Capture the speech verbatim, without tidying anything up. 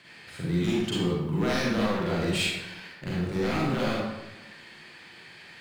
För det är inte en grand organish, and the andra